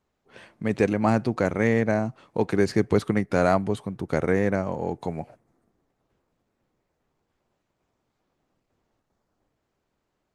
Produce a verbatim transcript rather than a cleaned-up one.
meterle más a tu carrera? ¿O crees que puedes conectar ambos con tu carrera? ¿O cómo?